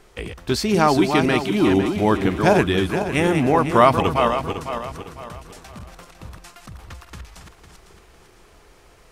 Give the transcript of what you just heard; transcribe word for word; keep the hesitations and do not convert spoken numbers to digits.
to see how we can make you more competitive and more profitable.